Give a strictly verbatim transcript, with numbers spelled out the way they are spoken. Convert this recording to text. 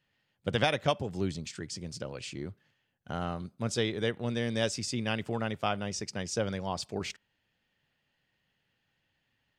But they've had a couple of losing streaks against L S U. Um, once they, they when they're in the S E C, ninety-four, ninety-five, ninety-six, ninety-seven, they lost four straight.